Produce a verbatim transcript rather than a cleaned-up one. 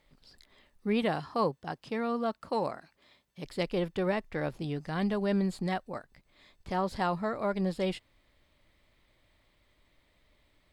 Rita Hope Akirolacour, Executive Director of the Uganda Women's Network, tells how her organization